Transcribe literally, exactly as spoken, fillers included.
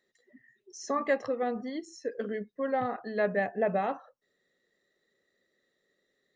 cent quatre-vingt-dix rue Paulin Labarre